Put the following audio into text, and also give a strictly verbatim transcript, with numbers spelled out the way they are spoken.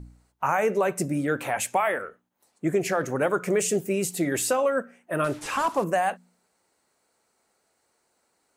I'd like to be your cash buyer. You can charge whatever commission fees to your seller, and on top of that,